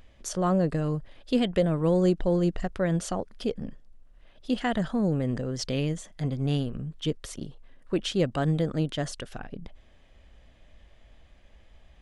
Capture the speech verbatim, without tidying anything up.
Long ago, he had been a roly-poly pepper and salt kitten. He had a home in those days and a name, Gypsy, which he abundantly justified.